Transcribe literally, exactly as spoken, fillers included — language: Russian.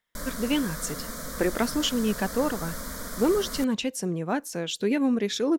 двенадцать, при прослушивании которого вы можете начать сомневаться, что я вам решила